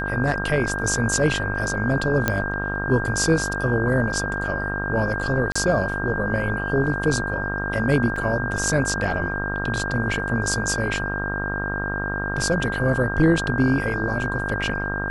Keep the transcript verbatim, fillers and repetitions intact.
In that case, the sensation as a mental event will consist of awareness of the color, while the color itself will remain wholly physical and may be called the sense datum to distinguish it from the sensation. The subject, however, appears to be a logical fiction,